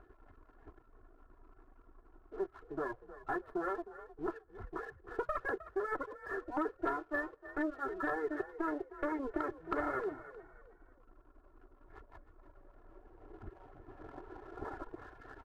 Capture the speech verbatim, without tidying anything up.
No, I swear, Mustafa is the greatest thing in this game.